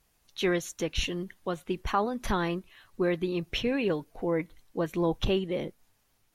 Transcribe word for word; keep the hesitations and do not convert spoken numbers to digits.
Jurisdiction was the Palatine, where the imperial court was located.